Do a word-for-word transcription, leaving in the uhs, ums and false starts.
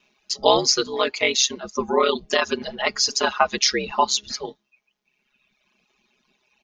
It is also the location of the Royal Devon and Exeter Havertree Hospital.